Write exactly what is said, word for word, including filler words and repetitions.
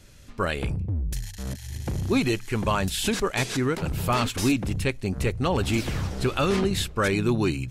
Spraying. Weed It combines super accurate and fast weed detecting technology to only spray the weed.